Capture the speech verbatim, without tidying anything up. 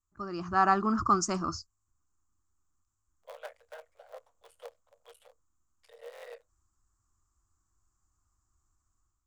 podrías dar algunos consejos. Hola, ¿qué tal? Claro, con gusto, con gusto. ¿Qué,